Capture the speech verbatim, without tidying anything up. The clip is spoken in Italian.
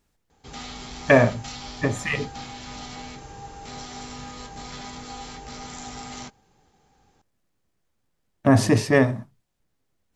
Eh, eh sì. Eh sì, sì.